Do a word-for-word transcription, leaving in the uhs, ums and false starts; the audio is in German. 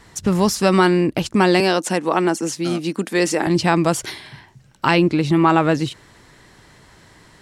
ist bewusst, wenn man echt mal längere Zeit woanders ist, wie, ja. wie gut wir es ja eigentlich haben, was eigentlich normalerweise